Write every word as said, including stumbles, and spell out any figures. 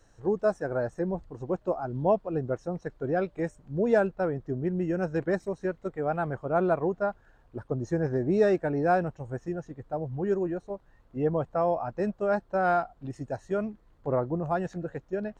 rutas y agradecemos por supuesto al M O P la inversión sectorial que es muy alta, veintiún mil millones de pesos, ¿cierto? Que van a mejorar la ruta, las condiciones de vida y calidad de nuestros vecinos y que estamos muy orgullosos y hemos estado atentos a esta licitación por algunos años haciendo gestiones